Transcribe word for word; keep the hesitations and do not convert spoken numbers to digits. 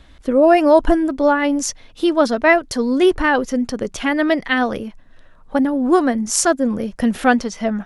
Throwing open the blinds, he was about to leap out into the tenement alley, when a woman suddenly confronted him.